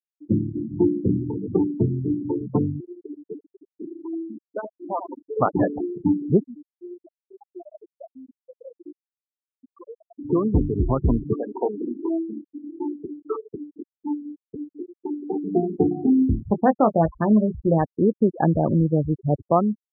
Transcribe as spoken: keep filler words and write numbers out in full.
Và thật nhất đối với sự hóa thân của linh hồn. Professor Bert Heinrich lehrt Ethik an der Universität Bonn